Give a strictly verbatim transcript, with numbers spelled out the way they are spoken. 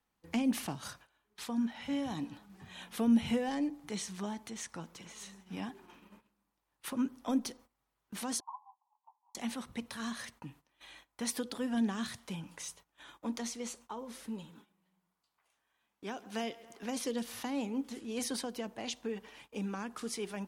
Einfach vom Hören, vom Hören des Wortes Gottes. Ja? Vom, und was einfach betrachten, dass du drüber nachdenkst und dass wir es aufnehmen. Ja, weil, weißt du, der Feind, Jesus hat ja ein Beispiel im Markus Evangelium